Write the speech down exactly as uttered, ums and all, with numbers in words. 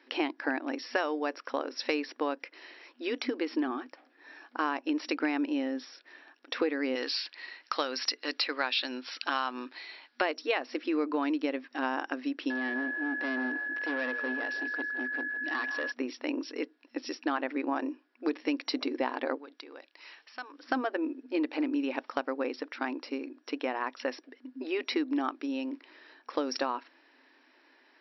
can't currently. So what's closed? Facebook. YouTube is not. Uh, Instagram is. Twitter is closed uh, to Russians. Um, but yes, if you were going to get a, uh, a V P N, then theoretically, yes, you could you could access these things. It, it's just not everyone would think to do that or would do it. Some some of the independent media have clever ways of trying to, to get access. YouTube not being closed off.